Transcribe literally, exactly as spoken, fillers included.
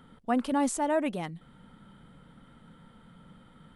When can I set out again?